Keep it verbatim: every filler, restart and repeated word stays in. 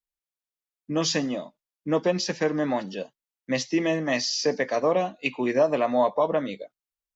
No senyor, no pense fer-me monja; m'estime més ser pecadora i cuidar de la meua pobra amiga.